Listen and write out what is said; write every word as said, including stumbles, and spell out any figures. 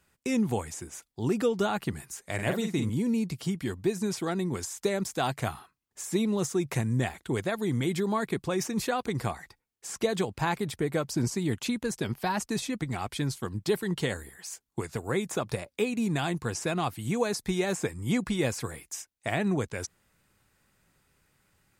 Invoices, legal documents, and everything you need to keep your business running with Stamps dot com. Seamlessly connect with every major marketplace and shopping cart. Schedule package pickups and see your cheapest and fastest shipping options from different carriers, with rates up to eighty-nine percent off U S P S and U P S rates. And with the